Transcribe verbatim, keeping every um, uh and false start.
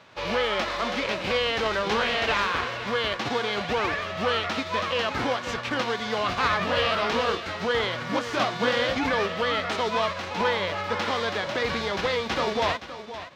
Red, I'm getting head on a red eye. Red, put in work. Red, keep the airport security on high. Red alert. Red, what's up, Red? You know Red, toe up. Red, the color that Baby and Wayne throw up.